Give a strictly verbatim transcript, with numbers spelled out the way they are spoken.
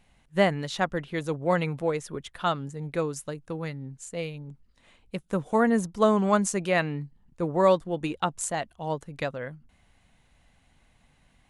Then the shepherd hears a warning voice which comes and goes like the wind, saying, "If the horn is blown once again, the world will be upset altogether."